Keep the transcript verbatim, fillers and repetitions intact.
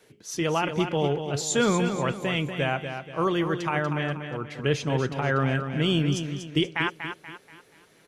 See, a lot of people assume or think that early retirement or traditional retirement means the